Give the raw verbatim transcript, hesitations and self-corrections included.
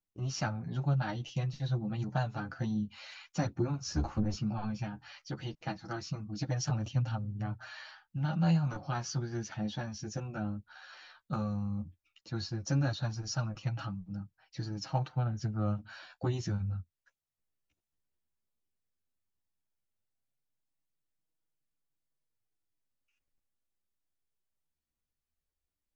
你想，如果哪一天就是我们有办法可以在不用吃苦的情况下就可以感受到幸福，就跟上了天堂一样，那那样的话，是不是才算是真的，嗯、就是真的算是上了天堂呢？就是超脱了这个规则呢？